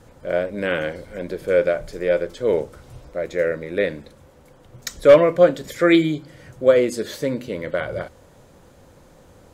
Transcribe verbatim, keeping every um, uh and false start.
uh, now and defer that to the other talk by Jeremy Lind. So I want to point to three ways of thinking about that.